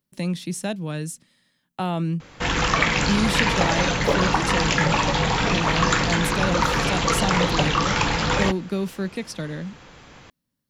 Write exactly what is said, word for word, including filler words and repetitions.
thing she said was, um, you should try for Kickstarter campaign, you know, instead of signing up for Go, go for Kickstarter.